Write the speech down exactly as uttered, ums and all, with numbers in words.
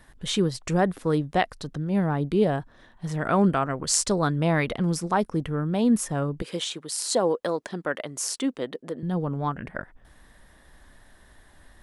but she was dreadfully vexed at the mere idea, as her own daughter was still unmarried and was likely to remain so because she was so ill-tempered and stupid that no one wanted her.